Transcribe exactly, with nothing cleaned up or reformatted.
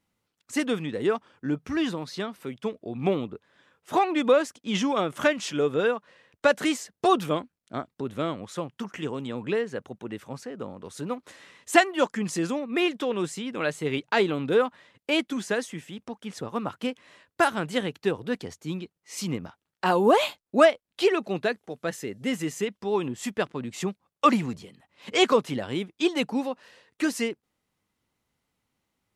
C'est devenu d'ailleurs le plus ancien feuilleton au monde. Franck Dubosc y joue un French lover, Patrice Potvin. Hein, Potvin, on sent toute l'ironie anglaise à propos des Français dans, dans ce nom. Ça ne dure qu'une saison, mais il tourne aussi dans la série Highlander, et tout ça suffit pour qu'il soit remarqué par un directeur de casting cinéma. Ah ouais ? Ouais, qui le contacte pour passer des essais pour une superproduction hollywoodienne. Et quand il arrive, il découvre que c'est